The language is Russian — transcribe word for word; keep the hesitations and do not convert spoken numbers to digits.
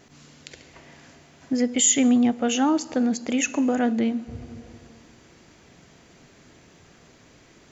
запиши меня пожалуйста на стрижку бороды